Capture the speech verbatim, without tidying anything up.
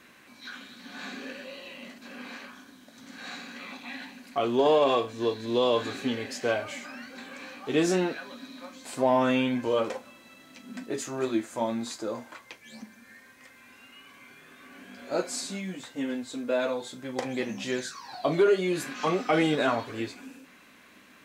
I love, love, love the Phoenix Dash. It isn't flying, but it's really fun still. Let's use him in some battles so people can get a gist. I'm gonna use, I'm, I mean, I'm not gonna use